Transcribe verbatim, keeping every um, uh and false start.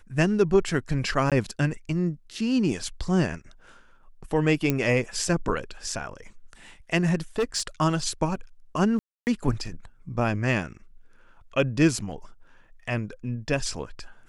Then the butcher contrived an ingenious plan for making a separate Sally, and had fixed on a spot unfrequented by man, a dismal and desolate